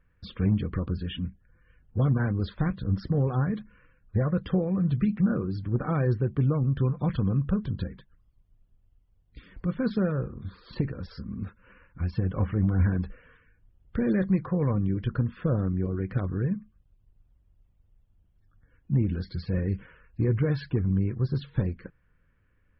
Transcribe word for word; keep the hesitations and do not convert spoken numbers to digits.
Stranger proposition. One man was fat and small-eyed, the other tall and beak-nosed, with eyes that belonged to an Ottoman potentate. "Professor Sigerson," I said, offering my hand, "pray let me call on you to confirm your recovery." Needless to say, the address given me was as fake